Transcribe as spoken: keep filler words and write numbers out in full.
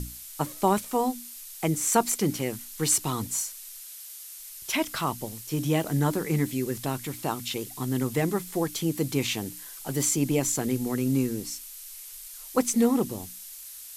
a thoughtful and substantive response. Ted Koppel did yet another interview with Doctor Fauci on the November fourteenth edition of the C B S Sunday Morning News. What's notable